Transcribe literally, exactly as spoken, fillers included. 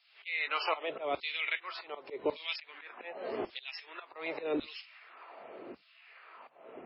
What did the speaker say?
que no solamente ha batido el récord, sino que Córdoba se convierte en la segunda provincia de Andalucía